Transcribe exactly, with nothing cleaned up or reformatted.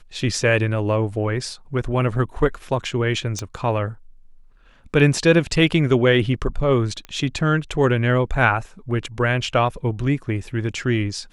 she said in a low voice, with one of her quick fluctuations of color. But instead of taking the way he proposed, she turned toward a narrow path which branched off obliquely through the trees.